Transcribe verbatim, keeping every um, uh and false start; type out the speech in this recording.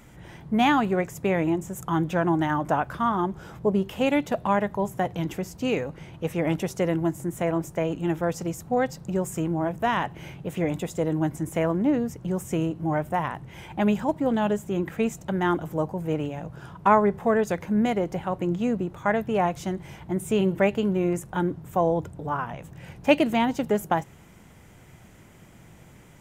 Now your experiences on journal now dot com will be catered to articles that interest you. If you're interested in Winston-Salem State University sports, you'll see more of that. If you're interested in Winston-Salem news, you'll see more of that. And we hope you'll notice the increased amount of local video. Our reporters are committed to helping you be part of the action and seeing breaking news unfold live. Take advantage of this by